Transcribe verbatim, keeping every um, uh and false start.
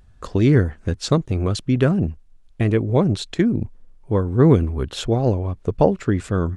Clear that something must be done, and at once, too, or ruin would swallow up the poultry firm.